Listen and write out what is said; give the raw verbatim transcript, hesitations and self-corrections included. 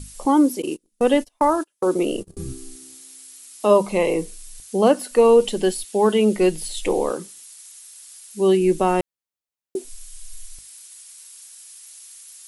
clumsy, but it's hard for me. Okay, let's go to the sporting goods store. Will you buy